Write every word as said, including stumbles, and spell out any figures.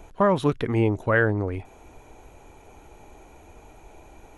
Quarles looked at me inquiringly.